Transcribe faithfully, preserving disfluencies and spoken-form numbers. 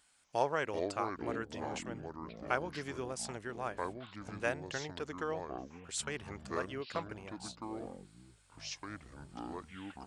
All right, old top, muttered the Englishman, I will give you the lesson of your life. And then, turning to the girl, persuade him to let you accompany us.